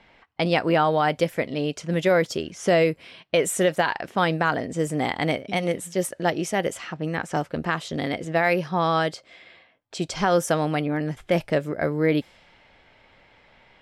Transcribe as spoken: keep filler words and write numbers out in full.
and yet we are wired differently to the majority. So it's sort of that fine balance, isn't it? And it and it's just, like you said, it's having that self-compassion. And it's very hard to tell someone when you're in the thick of a really